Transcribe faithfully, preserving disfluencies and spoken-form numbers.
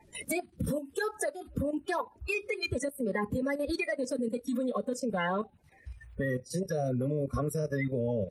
이제 본격적인 본격 일 등이 되셨습니다. 대망의 일 위가 되셨는데 기분이 어떠신가요? 네, 진짜 너무 감사드리고